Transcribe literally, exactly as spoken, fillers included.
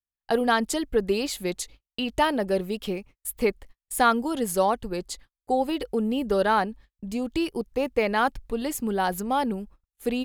ਅਰੁਣਾਚਲ ਪ੍ਰਦੇਸ਼ ਵਿੱਚ ਈਟਾਨਗਰ ਵਿਖੇ ਸਥਿਤ ਸਾਂਗੋ ਰਿਜ਼ੌਰਟ ਵਿੱਚ ਕੋਵਿਡ ਉੱਨੀ ਦੌਰਾਨ ਡਿਊਟੀ ਉੱਤੇ ਤਾਇਨਾਤ ਪੁਲਿਸ ਮੁਲਾਜ਼ਮਾਂ ਨੂੰ ਫ੍ਰੀ